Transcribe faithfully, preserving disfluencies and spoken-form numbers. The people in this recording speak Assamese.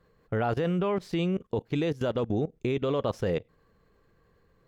ৰাজেন্দৰ সিং, অখিলেশ যাদৱো এই দলত আছে।